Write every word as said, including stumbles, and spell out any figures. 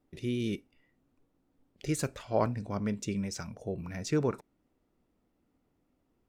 ที่ที่สะท้อนถึงความเป็นจริงในสังคมนะชื่อบท